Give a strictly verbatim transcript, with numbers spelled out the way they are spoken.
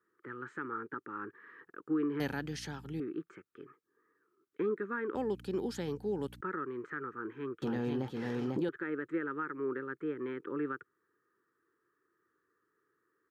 samaan tapaan kuin herra de Charlie itsekin. Enkö vain ollutkin usein kuullut paronin sanovan henkilöille, henkilöille, jotka eivät vielä varmuudella tienneet, olivat